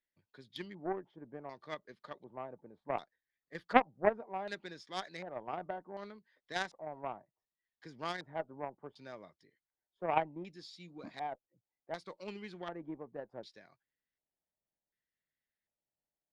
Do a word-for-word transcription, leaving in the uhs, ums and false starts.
because Jimmy Ward should have been on Kupp if Kupp was lined up in the slot. If Kupp wasn't lined up in the slot and they had a linebacker on them, that's on Ryan, because Ryan's have the wrong personnel out there. So I need to see what happened. That's the only reason why they gave up that touchdown.